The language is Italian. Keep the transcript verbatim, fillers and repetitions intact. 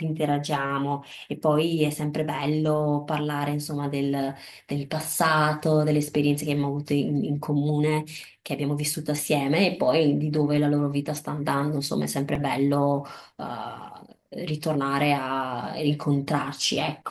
interagiamo e poi è sempre bello parlare, insomma, del, del passato, delle esperienze che abbiamo avuto in, in comune, che abbiamo vissuto assieme e poi di dove la loro vita sta andando. Insomma, è sempre bello, eh, ritornare a rincontrarci, ecco.